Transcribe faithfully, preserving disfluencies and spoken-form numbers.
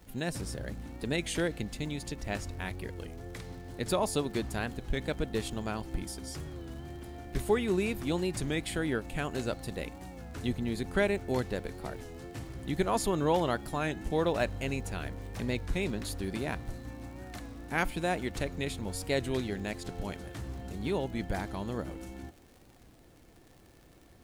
if necessary, to make sure it continues to test accurately. It's also a good time to pick up additional mouthpieces. Before you leave, you'll need to make sure your account is up to date. You can use a credit or debit card. You can also enroll in our client portal at any time and make payments through the app. After that, your technician will schedule your next appointment, and you'll be back on the road.